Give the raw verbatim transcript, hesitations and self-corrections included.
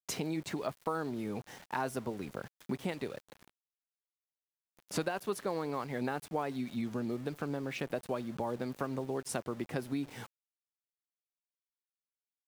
continue to affirm you as a believer. We can't do it. So that's what's going on here, and that's why you, you remove them from membership. That's why you bar them from the Lord's Supper, because we